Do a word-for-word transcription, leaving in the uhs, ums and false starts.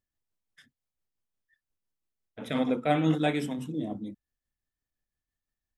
अच्छा, मतलब कार्नोज ला के सॉन्ग सुने आपने?